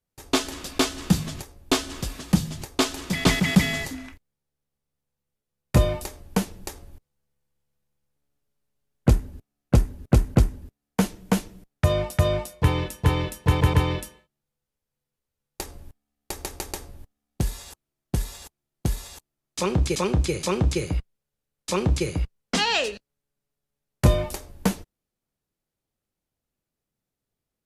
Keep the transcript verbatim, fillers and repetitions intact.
Funky, funky, funky, funky. Hey!